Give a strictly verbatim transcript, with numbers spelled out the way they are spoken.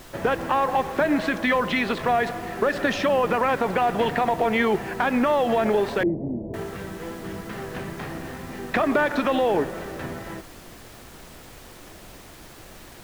that are offensive to your Jesus Christ, rest assured the wrath of God will come upon you and no one will save you. Come back to the Lord.